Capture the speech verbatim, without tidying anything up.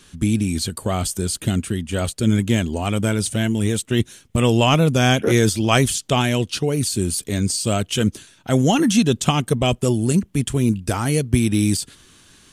Beatties across this country, Justin. And again, a lot of that is family history, but a lot of that sure. is lifestyle choices and such. And I wanted you to talk about the link between diabetes